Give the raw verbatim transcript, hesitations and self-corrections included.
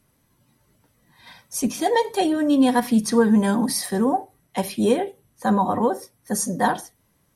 Seg tama n tayunin iɣef yettwabna usefru, afyir, tameɣrut, taṣeddart.